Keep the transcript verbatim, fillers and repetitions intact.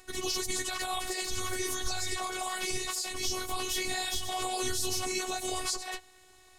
Social media platforms.